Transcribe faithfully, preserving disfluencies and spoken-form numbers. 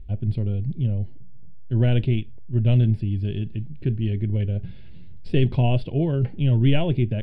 and sort of, you know, eradicate redundancies, it, it could be a good way to save cost or, you know, reallocate that